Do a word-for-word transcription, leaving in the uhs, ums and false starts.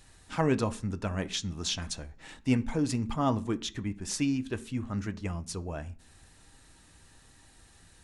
hurried off in the direction of the chateau, the imposing pile of which could be perceived a few hundred yards away.